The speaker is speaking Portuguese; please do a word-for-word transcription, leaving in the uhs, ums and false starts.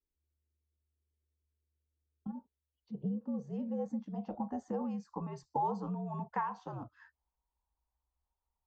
Inclusive, recentemente aconteceu isso com meu esposo no no caixa